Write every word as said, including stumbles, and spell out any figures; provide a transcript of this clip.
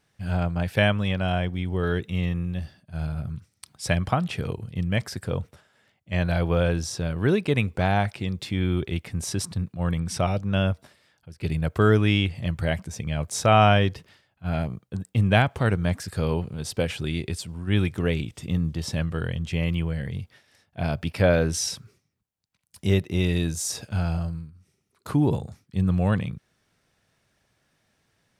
uh, my family and I, we were in um, San Pancho in Mexico, and I was uh, really getting back into a consistent morning sadhana. I was getting up early and practicing outside. Um, in that part of Mexico, especially, it's really great in December and January uh, because it is um, cool in the morning.